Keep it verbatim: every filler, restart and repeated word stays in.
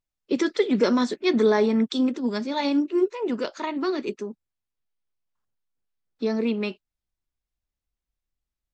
Itu tuh juga masuknya The Lion King itu bukan sih? Lion King kan juga keren banget itu. Yang remake.